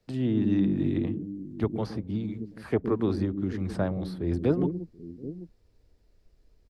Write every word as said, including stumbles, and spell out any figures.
de, de eu conseguir reproduzir o que o Gene Simons fez, mesmo